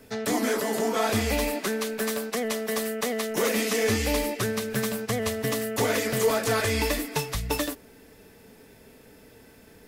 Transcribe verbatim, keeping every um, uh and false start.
Tumekukubali kweli jeri, kweli mtu hatari.